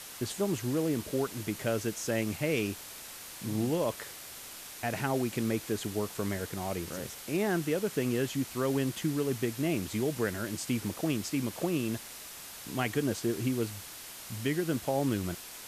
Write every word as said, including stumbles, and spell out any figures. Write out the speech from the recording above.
This film's really important because it's saying, hey, look at how we can make this work for American audiences. Right. And the other thing is you throw in two really big names, Yul Brynner and Steve McQueen. Steve McQueen, my goodness, he was bigger than Paul Newman.